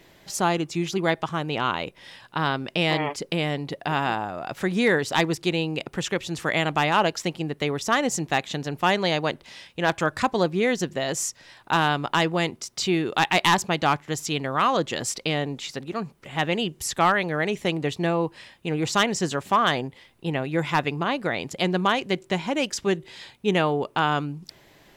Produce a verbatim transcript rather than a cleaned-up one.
Side, it's usually right behind the eye. Um, and mm. and uh, for years, I was getting prescriptions for antibiotics thinking that they were sinus infections. And finally, I went, you know, after a couple of years of this, um, I went to, I, I asked my doctor to see a neurologist. And she said, you don't have any scarring or anything. There's no, you know, your sinuses are fine. You know, you're having migraines. And the, my, the, the headaches would, you know, um,